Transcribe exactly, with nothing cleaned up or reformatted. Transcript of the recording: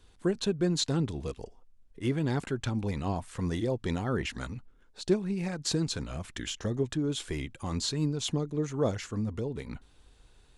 Fritz had been stunned a little. Even after tumbling off from the yelping Irishman, still he had sense enough to struggle to his feet on seeing the smugglers rush from the building.